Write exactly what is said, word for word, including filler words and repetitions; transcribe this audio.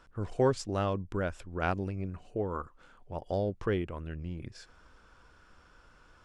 her hoarse, loud breath rattling in horror while all prayed on their knees.